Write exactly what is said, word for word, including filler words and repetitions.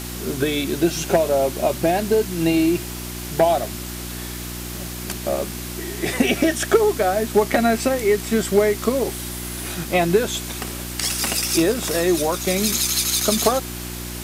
the this is called a, a bended knee bottom. Uh, it's cool, guys. What can I say? It's just way cool. And this is a working compressor.